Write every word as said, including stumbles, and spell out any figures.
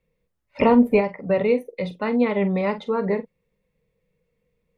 Frantziak, berriz, Espainiaren mehatxua gertu zuen.